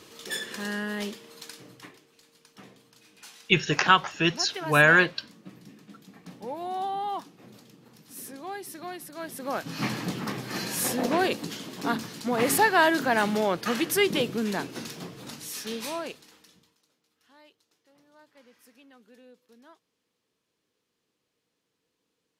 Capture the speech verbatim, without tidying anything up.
はい。If the cap fits, wear it. おお、すごいすごいすごいすごい。すごい。あ、もう餌があるからもう飛びついていくんだ。すごい。はい。というわけで次のグループの